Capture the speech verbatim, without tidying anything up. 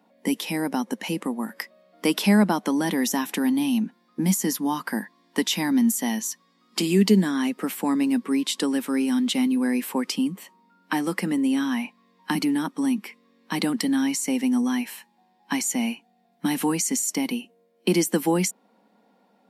They care about the paperwork. They care about the letters after a name. Missus Walker, the chairman says, "Do you deny performing a breech delivery on January fourteenth? I look him in the eye. I do not blink. I don't deny saving a life. I say, my voice is steady. It is the voice